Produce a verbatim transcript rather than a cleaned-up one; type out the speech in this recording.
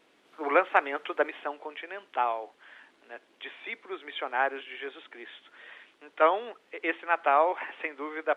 o lançamento da missão continental, né? Discípulos missionários de Jesus Cristo. Então, esse Natal, sem dúvida,